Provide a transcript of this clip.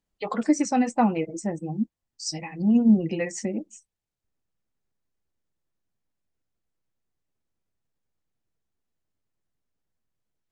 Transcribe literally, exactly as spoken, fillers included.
Yo creo que sí son estadounidenses, ¿no? ¿Serán ingleses?